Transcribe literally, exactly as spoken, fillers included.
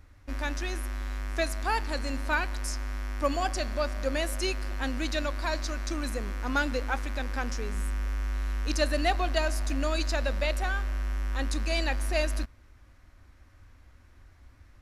countries, FESPAC has in fact promoted both domestic and regional cultural tourism among the African countries. It has enabled us to know each other better and to gain access to